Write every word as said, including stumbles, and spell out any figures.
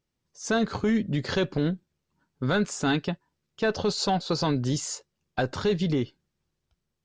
cinq rue du Crépon, vingt-cinq, quatre cent soixante-dix à Trévillers